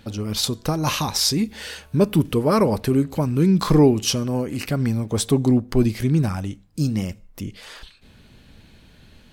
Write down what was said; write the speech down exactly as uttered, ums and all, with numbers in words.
verso Tallahassee, ma tutto va a rotoli quando incrociano il cammino questo gruppo di criminali inetti.